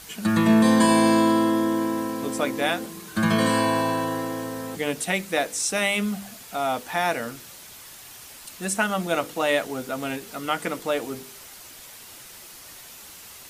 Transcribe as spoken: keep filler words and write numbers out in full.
Looks like that. We're going to take that same uh, pattern. This time I'm going to play it with. I'm going to. I'm not going to play it with